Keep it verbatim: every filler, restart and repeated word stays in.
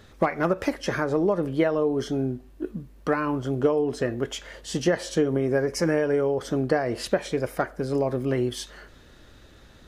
Right, now the picture has a lot of yellows and browns and golds in, which suggests to me that it's an early autumn day, especially the fact there's a lot of leaves.